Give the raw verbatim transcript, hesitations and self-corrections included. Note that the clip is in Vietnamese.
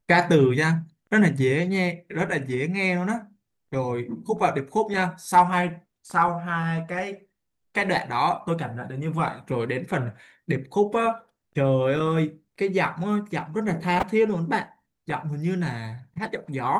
Ca từ nha, rất là dễ nghe, rất là dễ nghe luôn đó. Rồi khúc vào điệp khúc nha, sau hai sau hai cái cái đoạn đó tôi cảm nhận được như vậy. Rồi đến phần điệp khúc á, trời ơi cái giọng á, giọng rất là tha thiết luôn các bạn. Giọng hình như là hát giọng gió